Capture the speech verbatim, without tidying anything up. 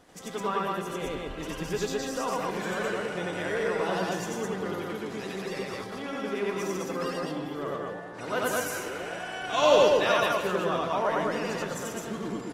Keep in mind for this game, if you position yourself in an area where it has you really good, you're going to be able to win the first one you throw. Now let's... Oh, now it's pure luck. All right,